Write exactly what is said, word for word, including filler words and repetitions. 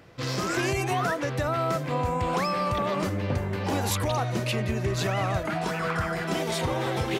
See them on the double. With a squad who can do the job.